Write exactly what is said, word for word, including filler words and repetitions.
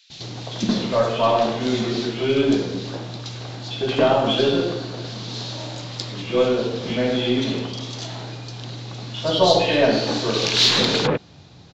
Start following through, get your food, and sit down and visit. Enjoy the remaining evening. Let's all stand for